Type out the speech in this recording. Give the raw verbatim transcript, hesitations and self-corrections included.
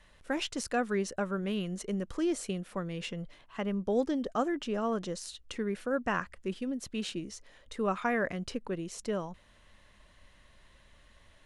Fresh discoveries of remains in the Pliocene Formation had emboldened other geologists to refer back the human species to a higher antiquity still.